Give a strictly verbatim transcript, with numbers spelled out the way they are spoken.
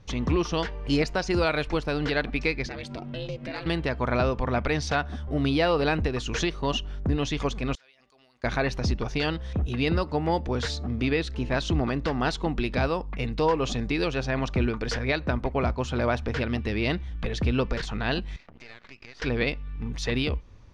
incluso, y esta ha sido la respuesta de un Gerard Piqué que se ha visto literalmente acorralado por la prensa, humillado delante de sus hijos, de unos hijos que no sabían cómo encajar esta situación y viendo cómo pues vives quizás su momento más complicado en todos los sentidos. Ya sabemos que en lo empresarial tampoco la cosa le va especialmente bien, pero es que en lo personal Gerard Piqué se le ve serio,